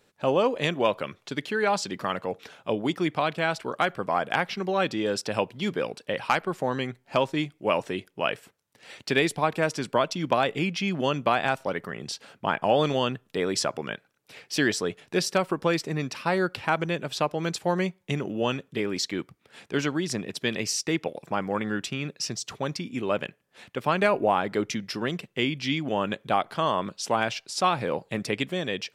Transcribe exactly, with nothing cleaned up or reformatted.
Hello and welcome to the Curiosity Chronicle, a weekly podcast where I provide actionable ideas to help you build a high-performing, healthy, wealthy life. Today's podcast is brought to you by A G one by Athletic Greens, my all-in-one daily supplement. Seriously, this stuff replaced an entire cabinet of supplements for me in one daily scoop. There's a reason it's been a staple of my morning routine since twenty eleven. To find out why, go to drinkag one dot com slash Sahil and take advantage